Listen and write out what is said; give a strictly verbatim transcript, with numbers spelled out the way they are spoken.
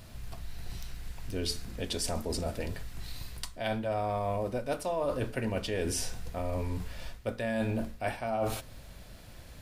there's it just samples nothing. And uh, that, that's all it pretty much is. Um, but then I have